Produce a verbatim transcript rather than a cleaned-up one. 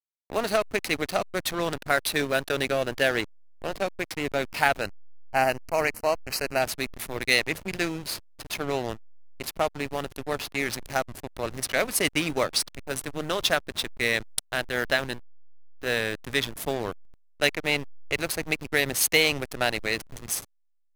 I wanted to talk quickly, we'll talk about Tyrone in part two and Donegal and Derry. I want to talk quickly about Cavan. And Pádraig Faulkner said last week before the game, if we lose to Tyrone, it's probably one of the worst years in Cavan football in history. I would say the worst, because they won no championship game and they're down in the Division four. Like, I mean, it looks like Mickey Graham is staying with them anyway. He's